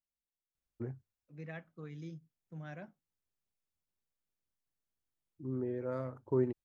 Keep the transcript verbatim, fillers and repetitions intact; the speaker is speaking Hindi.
विराट कोहली। तुम्हारा? मेरा कोई नहीं।